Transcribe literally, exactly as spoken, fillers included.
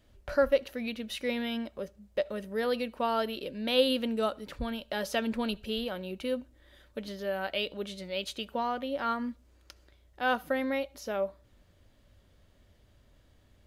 perfect for YouTube streaming with with really good quality. It may even go up to twenty uh, seven twenty p on YouTube, which is a eight, which is an H D quality um uh, frame rate. So